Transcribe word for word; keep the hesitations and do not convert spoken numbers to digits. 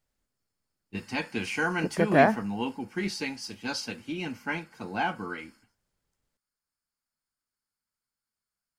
Detective Sherman Toohey from the local precinct suggests that he and Frank collaborate.